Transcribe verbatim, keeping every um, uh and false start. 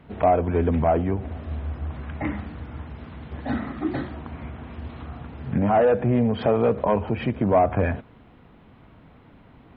तालिबुल इल्म भाइयों, निहायत ही मुसर्रत और खुशी की बात है